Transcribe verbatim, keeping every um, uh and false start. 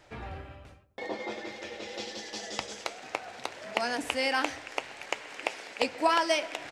Buonasera. E quale